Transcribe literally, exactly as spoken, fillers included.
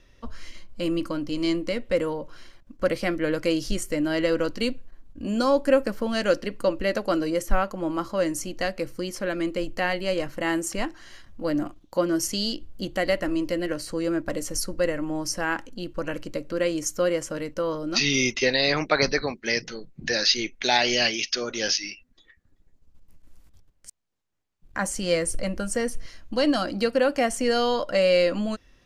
en mi continente, pero, por ejemplo, lo que dijiste, ¿no? El Eurotrip, no creo que fue un Eurotrip completo cuando yo estaba como más jovencita, que fui solamente a Italia y a Francia. Bueno, conocí, Italia también tiene lo suyo, me parece súper hermosa y por la arquitectura y historia sobre todo, ¿no? Sí, tienes un paquete completo de así, playa, historia, sí. Así es. Entonces, bueno, yo creo que ha sido eh, muy